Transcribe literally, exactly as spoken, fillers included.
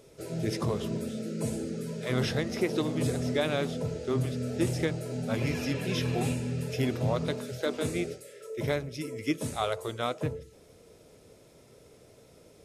des Kosmos. Eine Wahrscheinlichkeit doppelt Axiganas, doppelt Hilsken, Marie sieben Ich-Sprung, Teleporter, Kristallplanet, die kann die Intelligenz aller Koordinate